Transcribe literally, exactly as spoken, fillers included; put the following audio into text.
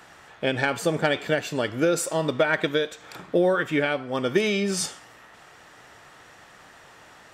and have some kind of connection like this on the back of it, or if you have one of these,